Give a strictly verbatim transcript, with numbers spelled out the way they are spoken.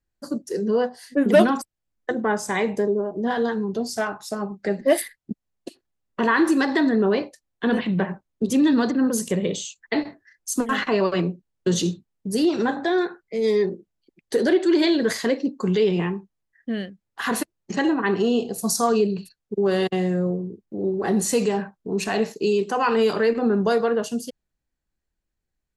بناخد اللي هو اللي بنقعد بالظبط. أربع ساعات ده اللي هو لا لا الموضوع صعب صعب بجد. أنا عندي مادة من المواد أنا بحبها، دي من المواد اللي أنا ما بذاكرهاش، حلو؟ اسمها حيوان بيولوجي. دي مادة آه، تقدري تقولي هي اللي دخلتني الكلية يعني. مم. حرفيا بتتكلم عن ايه، فصايل و... وأنسجة ومش عارف ايه. طبعا هي قريبة من باي برضه عشان